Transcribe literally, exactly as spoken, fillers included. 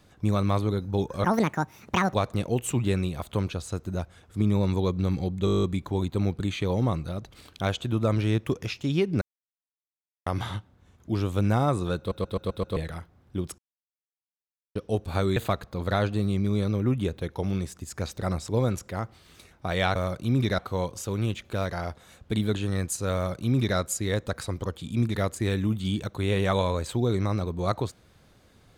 Milan Mazurek bol rovnako právoplatne odsúdený a v tom čase teda v minulom volebnom období kvôli tomu prišiel o mandát. A ešte dodám, že je tu ešte jedna má už v názve toto to, to, to, to, to, ľudské. Že obhajuje fakto vraždenie miliónov ľudí, a to je Komunistická strana Slovenska. A ja imigrant ako slniečkár a prívrženec imigrácie, tak som proti imigrácie ľudí, ako je Jalo, ale Sulejman, alebo ako